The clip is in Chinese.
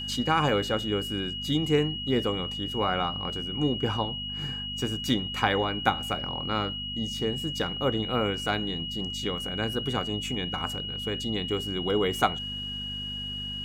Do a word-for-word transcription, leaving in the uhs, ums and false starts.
其他还有消息就是今天叶总有提出来啦，哦，就是目标就是进台湾大赛哦。那以前是讲二零二三年进季后赛，但是不小心去年达成了，所以今年就是微微上。